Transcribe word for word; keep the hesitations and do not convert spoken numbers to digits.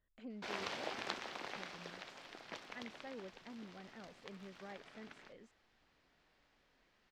"Indeed, said the nurse, and so was anyone else in his right senses.